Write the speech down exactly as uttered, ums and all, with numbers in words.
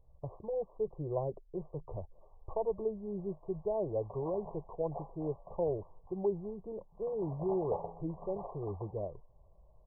A small city like Ithaca probably uses today a greater quantity of coal than was used in all Europe two centuries ago.